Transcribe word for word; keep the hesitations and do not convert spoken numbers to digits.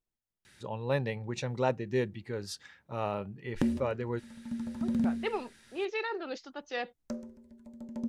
on lending, which I'm glad they did because uh, if uh, they were そっか。でも、ニュージーランドの人たちは